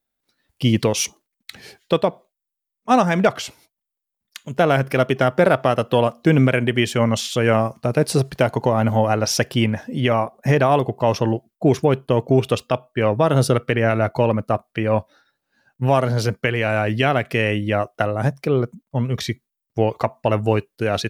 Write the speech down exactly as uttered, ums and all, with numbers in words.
Kiitos. Tota, Anaheim Ducks. Tällä hetkellä pitää peräpäätä tuolla Tynmeren divisioonassa ja tätä itse asiassa pitää koko N H L:ssäkin ja heidän alkukausi on ollut kuusi voittoa, kuusitoista tappioa varsinaisella peliajalla ja kolme tappioa varsinaisen peliajan jälkeen ja tällä hetkellä on yksi kappale voittoja, sitten